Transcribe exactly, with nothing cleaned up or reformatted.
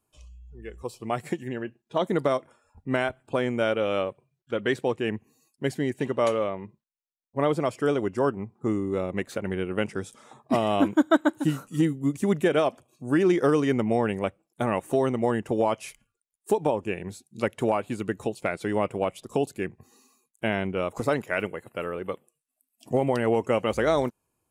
Get close to the mic. You can hear me talking about Matt playing that uh, that baseball game. Makes me think about um, when I was in Australia with Jordan, who uh, makes Animated Adventures. Um, he he he would get up really early in the morning, like I don't know, four in the morning, to watch football games. Like to watch. He's a big Colts fan, so he wanted to watch the Colts game. And uh, of course, I didn't care. I didn't wake up that early, but one morning I woke up and I was like, oh.